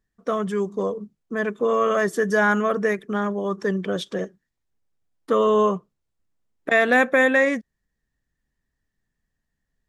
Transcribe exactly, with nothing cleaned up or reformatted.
तो जू को, मेरे को ऐसे जानवर देखना बहुत इंटरेस्ट है। तो पहले पहले ही